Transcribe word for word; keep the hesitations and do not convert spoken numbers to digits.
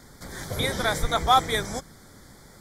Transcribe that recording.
Mientras, Santa Fábia